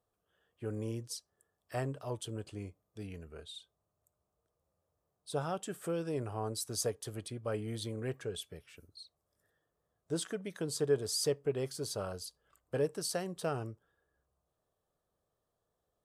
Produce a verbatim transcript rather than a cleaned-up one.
your needs, and ultimately the universe. So how to further enhance this activity by using retrospections? This could be considered a separate exercise, but at the same time,